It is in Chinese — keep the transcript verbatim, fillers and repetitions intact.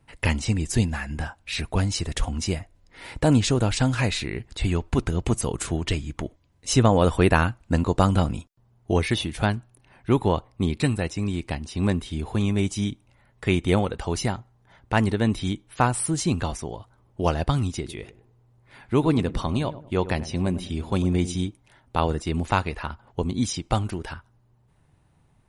感情里最难的是关系的重建，当你受到伤害时，却又不得不走出这一步。希望我的回答能够帮到你。我是许川，如果你正在经历感情问题、婚姻危机，可以点我的头像，把你的问题发私信告诉我，我来帮你解决。如果你的朋友有感情问题、婚姻危机，把我的节目发给他，我们一起帮助他。